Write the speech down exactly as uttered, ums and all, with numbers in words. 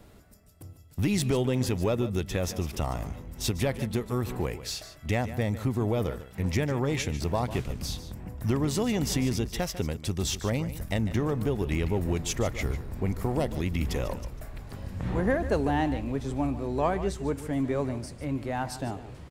These buildings have weathered the test of time, subjected to earthquakes, damp Vancouver weather, and generations of occupants. Their resiliency is a testament to the strength and durability of a wood structure when correctly detailed. We're here at the Landing, which is one of the largest wood frame buildings in Gastown.